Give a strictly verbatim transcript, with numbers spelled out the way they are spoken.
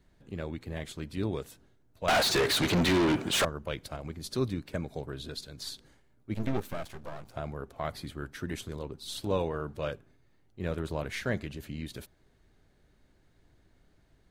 you know, we can actually deal with plastics. We can do stronger bite time. We can still do chemical resistance. We can do a faster bond time where epoxies were traditionally a little bit slower, but, you know, there was a lot of shrinkage if you used a